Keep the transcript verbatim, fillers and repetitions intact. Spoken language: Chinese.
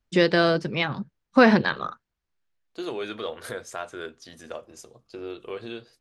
觉得怎么样？会很难吗？就是我一直不懂那个刹车的机制到底是什么，就是我是